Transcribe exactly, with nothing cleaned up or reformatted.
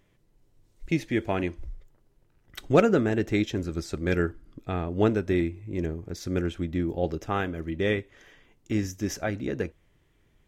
Peace be upon you. One of the meditations of a submitter, uh, one that they, you know, as submitters we do all the time, every day, is this idea that